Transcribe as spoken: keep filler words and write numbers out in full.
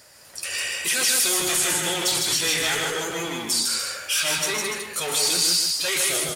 It has four different modes to play the outward movements: shouting, choruses, playful,